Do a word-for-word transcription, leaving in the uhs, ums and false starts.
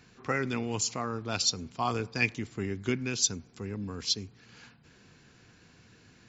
prayer, and then we'll start our lesson. Father, thank you for your goodness and for your mercy.